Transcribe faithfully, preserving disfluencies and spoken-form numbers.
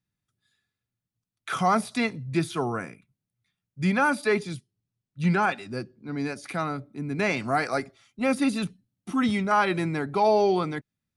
constant disarray. The United States is united. That I mean, that's kind of in the name, right? Like the United States is pretty united in their goal and their